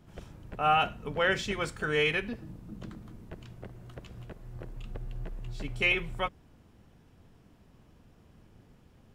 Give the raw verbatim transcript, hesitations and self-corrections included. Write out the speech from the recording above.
uh, where she was created. She came from